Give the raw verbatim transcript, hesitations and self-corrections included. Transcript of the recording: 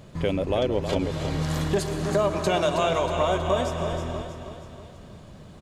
Turn that light off for me. Just go up and turn that light off, Bride, please.